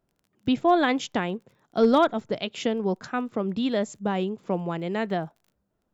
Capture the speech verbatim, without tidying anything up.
Before lunchtime a lot of the action will come from dealers buying from one another